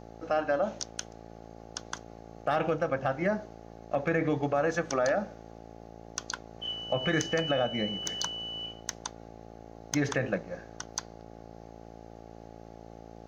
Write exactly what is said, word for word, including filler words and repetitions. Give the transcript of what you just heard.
तार डाला, तार को अंदर बैठा दिया और फिर एक गुब्बारे से फुलाया और फिर स्टैंड लगा दिया यहीं पे। ये स्टैंड लग गया।